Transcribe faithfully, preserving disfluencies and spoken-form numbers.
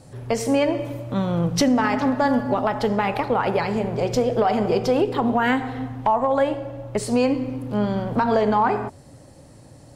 It means um, trình bày thông tin hoặc là trình bày các loại giải hình giải trí, loại hình giải trí thông qua orally. It means um, bằng lời nói.